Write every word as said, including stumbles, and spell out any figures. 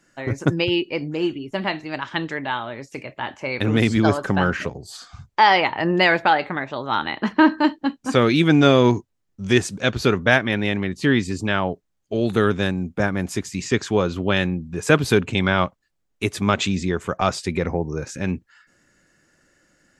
may it maybe sometimes even a hundred dollars to get that tape, and maybe so with expensive. commercials. Oh uh, yeah, and there was probably commercials on it. So even though this episode of Batman the Animated Series is now older than Batman sixty-six was when this episode came out, it's much easier for us to get a hold of this. And